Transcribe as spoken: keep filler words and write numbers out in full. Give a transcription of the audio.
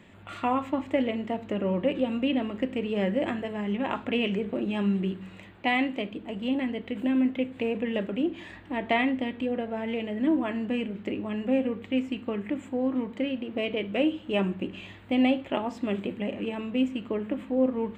half of the length of the road M B நமக்கு தெரியாது அந்த வேல்யூவை அப்படியே எழுதிருக்கோம் M B tan thirty again அந்த trigonometric table படி tan thirty ஓட வேல்யூ என்னதுன்னா one by root three one by root three is equal to four root three divided by M P then I cross multiply M B is equal to four root